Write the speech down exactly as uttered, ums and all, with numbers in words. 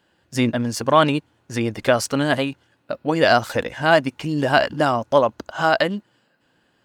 زي الأمن السيبراني، زي الذكاء الاصطناعي وإلى آخره. هذه كلها لها طلب هائل